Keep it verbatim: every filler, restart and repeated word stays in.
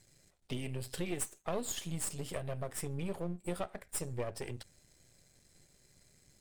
Die Industrie ist ausschließlich an der Maximierung ihrer Aktienwerte interessiert.